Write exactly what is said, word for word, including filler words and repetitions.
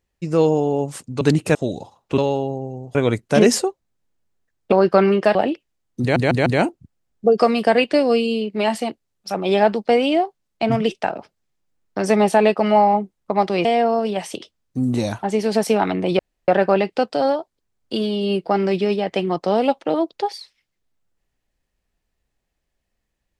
dos, dos tenéis que jugo. ¿Tú recolectar Sí. eso? Yo voy con mi carro, ¿vale? Ya, ya, ya, ya. Voy con mi carrito y voy, me hacen, o sea, me llega tu pedido en un listado. Entonces me sale como, como tu video y así, Ya. así sucesivamente. Yo, yo recolecto todo y cuando yo ya tengo todos los productos,